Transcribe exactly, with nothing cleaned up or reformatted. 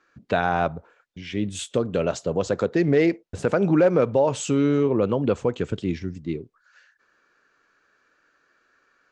table. J'ai du stock de Last of Us à côté, mais Stéphane Goulet me bat sur le nombre de fois qu'il a fait les jeux vidéo.